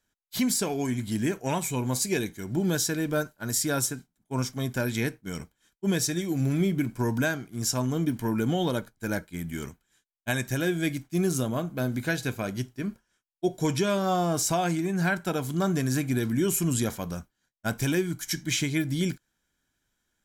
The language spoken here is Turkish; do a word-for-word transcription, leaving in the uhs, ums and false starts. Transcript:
kimse o ilgili ona sorması gerekiyor. Bu meseleyi ben hani siyaset konuşmayı tercih etmiyorum. Bu meseleyi umumi bir problem, insanlığın bir problemi olarak telakki ediyorum. Yani Tel Aviv'e gittiğiniz zaman, ben birkaç defa gittim. O koca sahilin her tarafından denize girebiliyorsunuz Yafa'dan. Yani Tel Aviv küçük bir şehir değil.